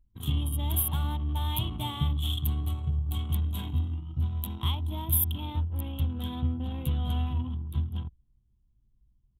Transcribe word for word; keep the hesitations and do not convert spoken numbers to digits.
Jesus on my dash. I just can't remember your